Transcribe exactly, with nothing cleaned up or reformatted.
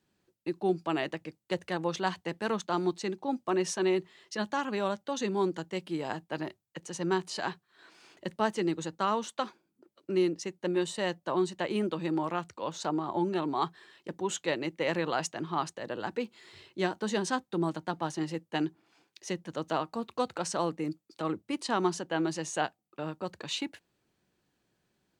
kumppaneita, ketkä vois lähteä perustamaan, mutta siinä kumppanissa, niin siinä tarvii olla tosi monta tekijää, että, ne, että se matchaa. Että paitsi niin kuin se tausta, niin sitten myös se, että on sitä intohimoa ratkoa samaa ongelmaa ja puskea niiden erilaisten haasteiden läpi. Ja tosiaan sattumalta tapasin sitten, sitten tota, Kotkassa oltiin, oli pitchaamassa tämmöisessä Kotka Ship